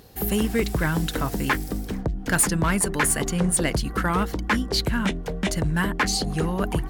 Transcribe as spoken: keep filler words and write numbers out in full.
Favorite ground coffee. Customizable settings let you craft each cup to match your